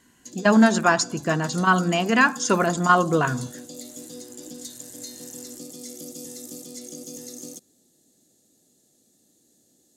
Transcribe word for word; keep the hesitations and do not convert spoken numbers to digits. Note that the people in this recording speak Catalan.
Hi ha una esvàstica en esmalt negre sobre esmalt blanc.